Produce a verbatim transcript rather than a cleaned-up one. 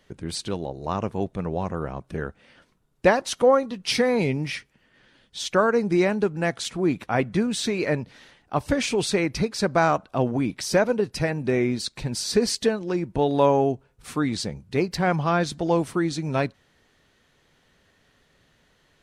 but there's still a lot of open water out there. That's going to change starting the end of next week. I do see, and officials say it takes about a week, seven to ten days, consistently below freezing. Daytime highs below freezing, night